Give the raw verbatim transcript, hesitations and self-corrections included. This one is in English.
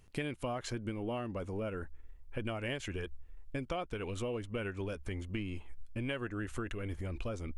Kenneth Fox had been alarmed by the letter, had not answered it, and thought that it was always better to let things be, and never to refer to anything unpleasant.